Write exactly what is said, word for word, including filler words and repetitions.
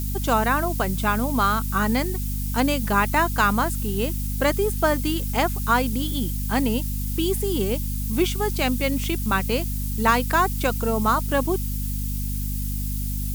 ચોરાણું પંચાણુંમાં આનંદ અને ગાટા કામસ્કીએ પ્રતિસ્પર્ધી એફઆઇડીઈ અને પીસીએ વિશ્વ ચેમ્પિયનશિપ માટે લાયકાત ચક્રોમાં પ્રભુત્વ